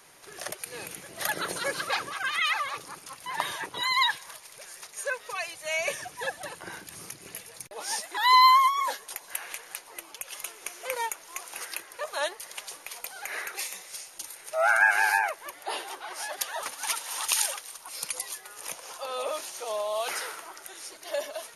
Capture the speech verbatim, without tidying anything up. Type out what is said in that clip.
So crazy. Hello. Come on. Oh God.